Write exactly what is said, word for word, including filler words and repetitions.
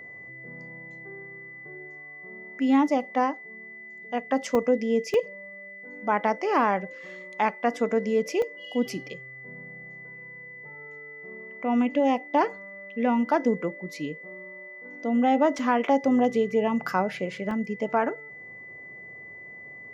পেঁয়াজ একটা একটা ছোট দিয়েছি বাটাতে আর একটা ছোট দিয়েছি কুচিতে। টমেটো একটা, লঙ্কা দুটো কুচিয়ে। তোমরা এবার ঝালটা তোমরা যে যেরাম খাও সে সেরাম দিতে পারো।